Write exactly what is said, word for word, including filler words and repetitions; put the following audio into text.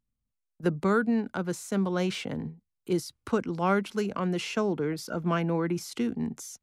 The burden of assimilation is put largely on the shoulders of minority students.